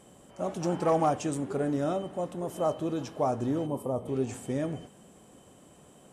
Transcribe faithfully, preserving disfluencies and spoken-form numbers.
tanto de um traumatismo craniano quanto uma fratura de quadril, uma fratura de fêmur.